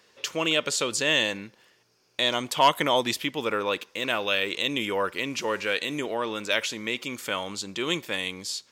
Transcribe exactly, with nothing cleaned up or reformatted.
twenty episodes in, and I'm talking to all these people that are like in L A, in New York, in Georgia, in New Orleans, actually making films and doing things.